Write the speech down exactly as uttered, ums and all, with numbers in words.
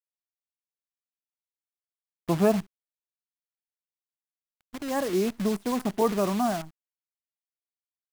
तो फिर यार एक दूसरे को सपोर्ट करो ना यार।